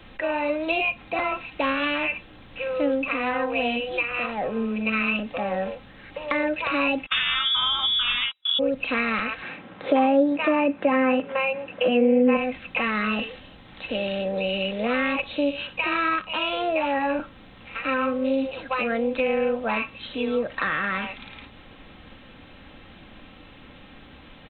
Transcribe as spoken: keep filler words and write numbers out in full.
Kulit dasar sungkawe kaunato outside Utah chase a diamond in the sky Chewilachista Ayo how me wonder what you are